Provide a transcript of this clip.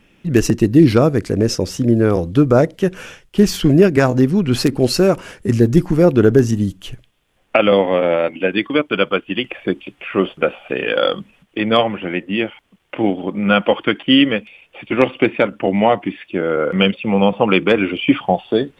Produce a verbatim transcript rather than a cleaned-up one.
Ben, c'était déjà avec la messe en si mineur de Bach. Quel souvenir gardez-vous de ces concerts et de la découverte de la basilique ? Alors, euh, la découverte de la basilique, c'est quelque chose d'assez euh, énorme, je vais dire, pour n'importe qui, mais c'est toujours spécial pour moi, puisque même si mon ensemble est belge, je suis français.